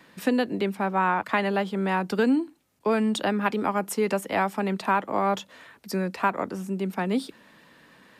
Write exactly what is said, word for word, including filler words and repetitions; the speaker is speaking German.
findet. In dem Fall war keine Leiche mehr drin und ähm, hat ihm auch erzählt, dass er von dem Tatort, beziehungsweise Tatort ist es in dem Fall nicht,